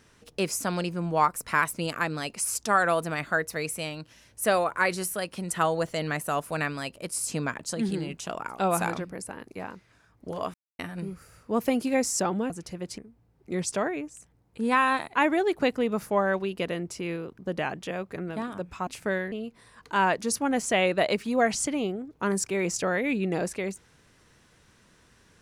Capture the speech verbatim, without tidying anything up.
If someone even walks past me, I'm like startled and my heart's racing. So I just like can tell within myself when I'm like, it's too much. Like mm-hmm. you need to chill out. Oh, one hundred percent. So. Yeah. Well, man. Well, thank you guys so much. Positivity. Your stories. Yeah. I really quickly, before we get into the dad joke and the, yeah. the potch for me, uh, just want to say that if you are sitting on a scary story or you know scary